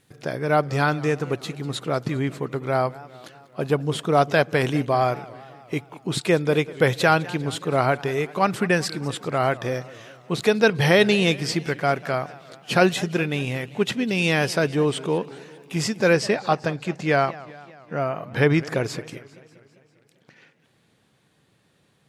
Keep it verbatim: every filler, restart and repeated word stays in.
अगर आप ध्यान दें तो बच्चे की मुस्कुराती हुई फोटोग्राफ, और जब मुस्कुराता है पहली बार, एक उसके अंदर एक पहचान की मुस्कुराहट है, एक कॉन्फिडेंस की मुस्कुराहट है, उसके अंदर भय नहीं है किसी प्रकार का, छल छिद्र नहीं है, कुछ भी नहीं है ऐसा जो उसको किसी तरह से आतंकित या भयभीत कर सके।